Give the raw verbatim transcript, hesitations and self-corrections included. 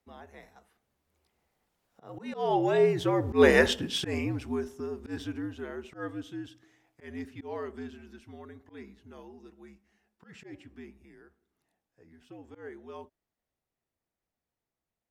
might have. Uh, we always are blessed, it seems, with uh, visitors at our services. And if you are a visitor this morning, please know that we appreciate you being here. Uh, you're so very welcome.